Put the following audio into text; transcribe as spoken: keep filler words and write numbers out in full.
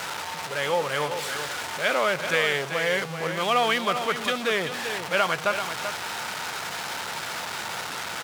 Bregó, bregó. Pero este, pues, volvemos a lo mismo. Es cuestión de. Mira, me está.